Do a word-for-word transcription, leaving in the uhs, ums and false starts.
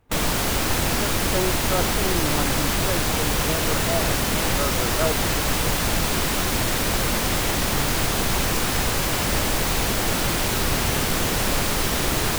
Don't trust anyone who says they've never had hamburger helpers.